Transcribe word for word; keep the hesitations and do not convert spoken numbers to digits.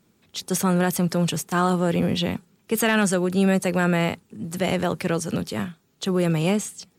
Čiže to sa len vraciam k tomu, čo stále hovorím, že keď sa ráno zobudíme, tak máme dve veľké rozhodnutia. Čo budeme jesť